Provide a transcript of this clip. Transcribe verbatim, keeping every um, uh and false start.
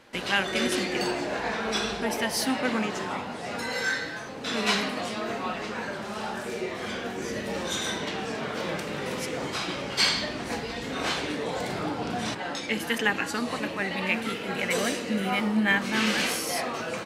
Y claro, tiene sentido. Pero está súper bonito. Esta es la razón por la cual vine aquí el día de hoy. Miren nada más.